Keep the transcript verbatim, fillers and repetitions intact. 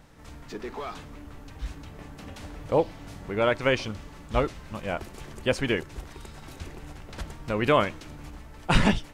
C'était quoi? Oh, we got activation. Nope, not yet. Yes, we do. No, we don't.